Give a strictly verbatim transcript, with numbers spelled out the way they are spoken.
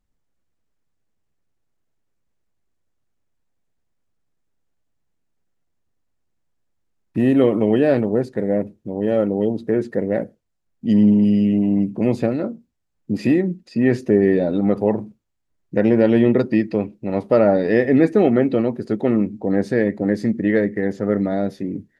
Sí, lo, lo voy a, lo voy a descargar, lo voy a, lo voy a buscar descargar. Y, ¿cómo se llama? Y sí, sí, este, a lo mejor darle, darle ahí un ratito, nada más para, eh, en este momento, ¿no? Que estoy con, con ese, con esa intriga de querer saber más y